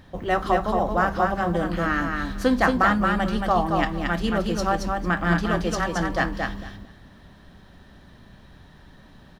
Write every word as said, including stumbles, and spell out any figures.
แล้วเขาก็บอกว่าเขากำลังเดินทางซึ่งจากบ้านมาที่กองเนี่ยมาที่โลเคชั่นมาที่โลเคชั่นมันจะ